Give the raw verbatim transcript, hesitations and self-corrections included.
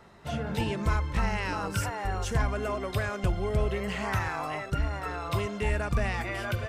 Me and my pals travel all around the world and how. When did I back?